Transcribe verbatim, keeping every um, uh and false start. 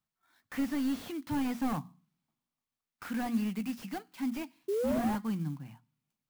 그래서 이 쉼터에서 그러한 일들이 지금 현재 일어나고 있는 거예요.